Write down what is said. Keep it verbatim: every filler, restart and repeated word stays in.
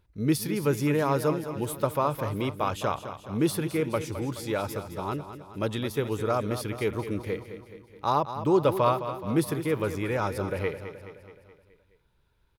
مصری وزیر اعظم مصطفٰی فہمی پاشا مصر کے مشہور سیاست دان، مجلس وزراء مصر کے رکن تھے۔ آپ دو دفعہ مصر کے وزیر اعظم رہے۔